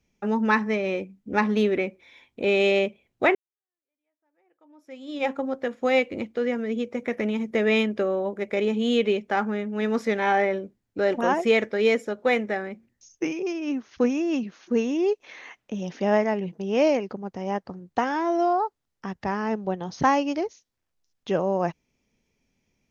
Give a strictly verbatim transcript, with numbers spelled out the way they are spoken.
Estamos más de más libre. Eh, bueno, saber cómo seguías, cómo te fue, que en estos días me dijiste que tenías este evento o que querías ir y estabas muy, muy emocionada del, lo del Ay, concierto y eso, cuéntame. sí, fui, fui, eh, fui a ver a Luis Miguel, como te había contado, acá en Buenos Aires. Yo